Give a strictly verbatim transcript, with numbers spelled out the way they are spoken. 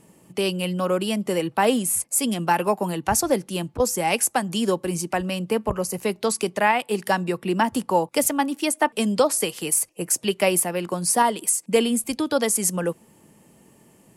en el nororiente del país. Sin embargo, con el paso del tiempo se ha expandido principalmente por los efectos que trae el cambio climático, que se manifiesta en dos ejes, explica Isabel González, del Instituto de Sismología.